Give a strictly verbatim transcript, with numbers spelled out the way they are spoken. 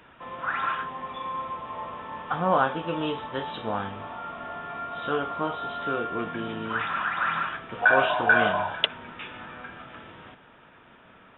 Oh, I think it means this one. So the closest to it would be the Force to Win.